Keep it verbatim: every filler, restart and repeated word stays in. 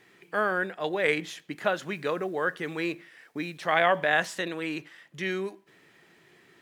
earn a wage because we go to work and we we try our best and we do